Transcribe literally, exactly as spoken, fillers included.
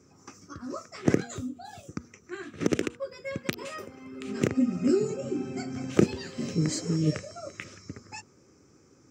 Paus tak main pun. Ha, apa kata kat dalam? Nak kena ni. Masalah.